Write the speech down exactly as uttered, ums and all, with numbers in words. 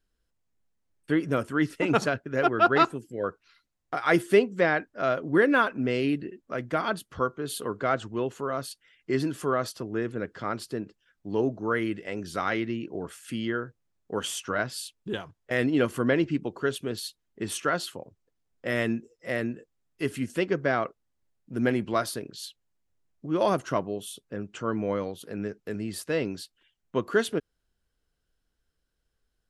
Three, no, three things that we're grateful for. I think that uh, we're not made, like God's purpose or God's will for us isn't for us to live in a constant low-grade anxiety or fear or stress. Yeah. And, you know, for many people, Christmas is stressful. And, and if you think about the many blessings, we all have troubles and turmoils and, the, and these things, but Christmas